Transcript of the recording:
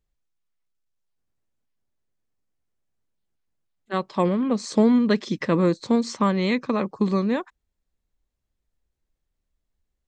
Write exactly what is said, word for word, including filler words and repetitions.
Ya tamam da son dakika böyle son saniyeye kadar kullanıyor.